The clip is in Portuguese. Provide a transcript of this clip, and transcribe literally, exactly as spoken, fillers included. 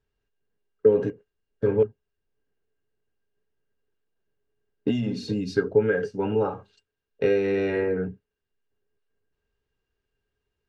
Pronto, então vou... Isso, isso, eu começo, vamos lá. É,